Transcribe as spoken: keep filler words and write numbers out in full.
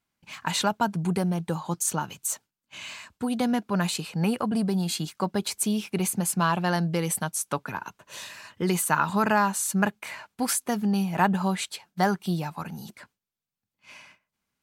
A šlapat budeme do Hoclavic. Půjdeme po našich nejoblíbenějších kopečcích, kdy jsme s Marvelem byli snad stokrát. Lysá hora, Smrk, Pustevny, Radhošť, Velký Javorník.